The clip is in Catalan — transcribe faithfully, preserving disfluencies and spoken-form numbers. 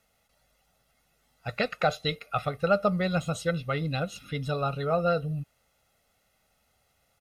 Aquest càstig afectarà també les nacions veïnes fins a l'arribada d'un